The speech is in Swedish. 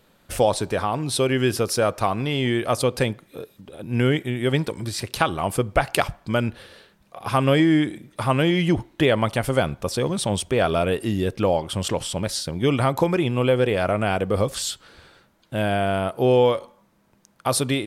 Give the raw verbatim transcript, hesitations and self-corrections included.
facit i hand så har det ju visat sig att han är ju, alltså tänk, nu, jag vet inte om vi ska kalla honom för backup, men han har ju, han har ju gjort det man kan förvänta sig av en sån spelare i ett lag som slåss om S M-guld. Han kommer in och levererar när det behövs. Eh, och alltså det,